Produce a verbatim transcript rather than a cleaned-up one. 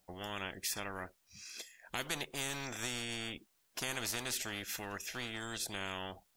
marijuana, et cetera. I've been in the cannabis industry for three years now,